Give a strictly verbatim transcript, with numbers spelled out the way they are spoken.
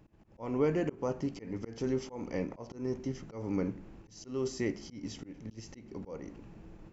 on whether the party can eventually form an alternative government Mister Low said he is realistic about IT